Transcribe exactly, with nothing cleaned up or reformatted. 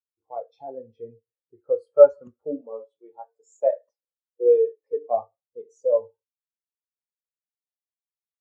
quite challenging because first and foremost we have to set the clipper itself.